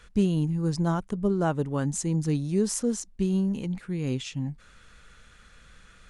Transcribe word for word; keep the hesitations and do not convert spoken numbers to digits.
being who is not the beloved one seems a useless being in creation.